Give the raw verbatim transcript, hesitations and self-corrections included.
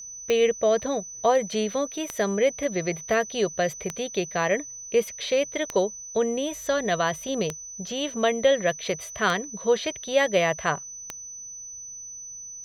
पेड़ पौधों और जीवों की समृद्ध विविधता की उपस्थिति के कारण इस क्षेत्र को उन्नीस सौ नवासी में जीवमंडल रक्षित स्थान घोषित किया गया था।